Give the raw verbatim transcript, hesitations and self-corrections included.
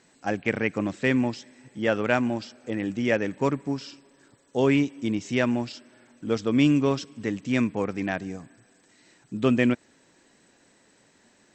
al que reconocemos y adoramos en el día del Corpus, hoy iniciamos los domingos del tiempo ordinario, donde